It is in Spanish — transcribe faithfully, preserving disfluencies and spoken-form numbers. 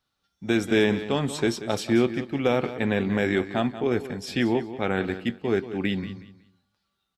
Desde entonces ha sido titular en el mediocampo defensivo para el equipo de Turín.